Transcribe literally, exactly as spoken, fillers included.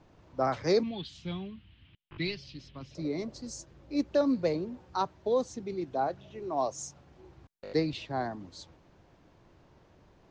da remoção destes pacientes e também a possibilidade de nós deixarmos